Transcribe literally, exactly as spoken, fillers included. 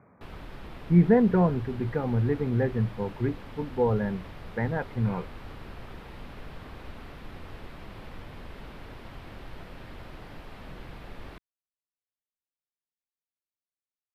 He went on to become a living legend for Greek football and Panathinaikos.